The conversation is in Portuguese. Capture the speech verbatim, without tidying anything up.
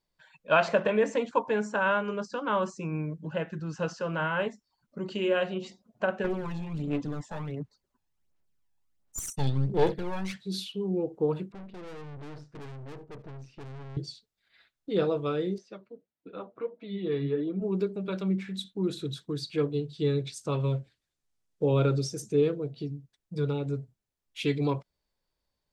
Eu acho que até mesmo se a gente for pensar no nacional, assim, o rap dos Racionais, pro que a gente tá tendo hoje em dia de lançamento. Sim, eu, eu acho que isso ocorre porque a indústria vê potencial nisso e ela vai se apro- apropria, e aí muda completamente o discurso. O discurso de alguém que antes estava fora do sistema, que do nada chega uma